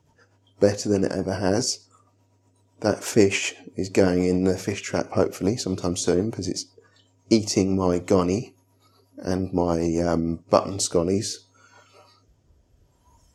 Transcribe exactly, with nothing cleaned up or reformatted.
better than it ever has. That fish is going in the fish trap hopefully sometime soon, because it's eating my gonny and my um, button sconies.